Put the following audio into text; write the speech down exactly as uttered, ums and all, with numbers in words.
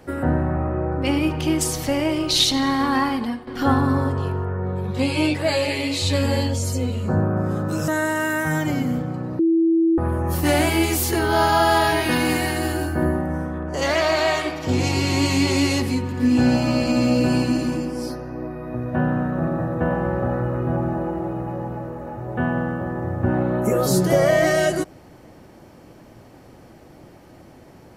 Make his face shine upon you and be gracious to you. Face toward you and give you peace. You'll stay.